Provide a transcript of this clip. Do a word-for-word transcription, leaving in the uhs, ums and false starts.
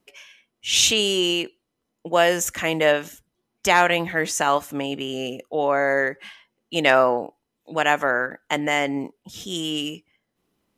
she was kind of doubting herself maybe, or, you know, whatever. And then he